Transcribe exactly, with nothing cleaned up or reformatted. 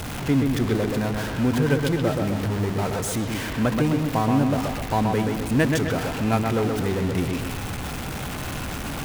ꯇꯤꯟ ꯆꯨꯒꯠꯂꯛꯅ ꯃꯨꯊꯔꯛꯂꯤꯕ ꯅꯤꯡꯊꯧ ꯂꯩꯕꯥꯛ ꯑꯁꯤ ꯃꯇꯦꯡ ꯄꯥꯡꯅꯕ ꯄꯥꯝꯕꯩ ꯅꯠꯇ꯭ꯔꯒ ꯉꯥꯛꯂꯧ ꯂꯩꯔꯝꯗꯦ꯫